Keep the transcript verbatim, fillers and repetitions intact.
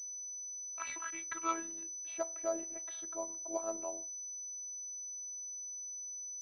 Allwch chi greu siapiau hecsagon gwahanol?